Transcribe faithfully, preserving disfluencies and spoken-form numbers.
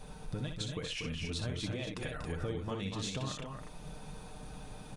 The next question was how to get there without money to start.